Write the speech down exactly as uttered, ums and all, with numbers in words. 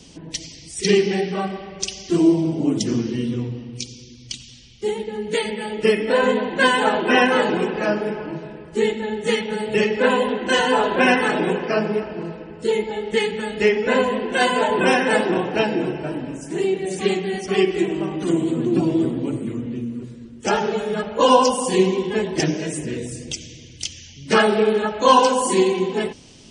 Scriveva Tullio, de bella bella Luca, de bella bella Luca, de bella bella Luca, scrive, scrive, scrive Tullio, dagli la possibilità stessa, dagli la possibilità.